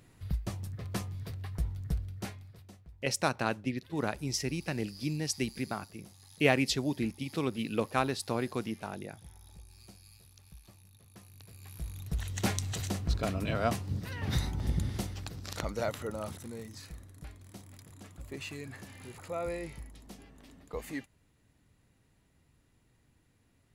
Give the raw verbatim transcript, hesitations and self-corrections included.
È stata addirittura inserita nel Guinness dei primati e ha ricevuto il titolo di locale storico d'Italia. What's going on here, Al? Come down for an afternoon's fishing with Chloe. Got a few